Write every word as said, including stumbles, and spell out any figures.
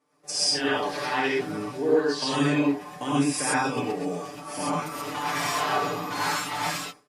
Now, I words un, unfathomable fun.